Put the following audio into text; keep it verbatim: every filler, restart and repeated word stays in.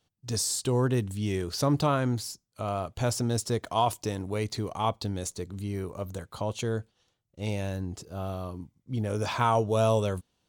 distorted view, sometimes uh, pessimistic, often way too optimistic view of their culture and, um, you know, the how well their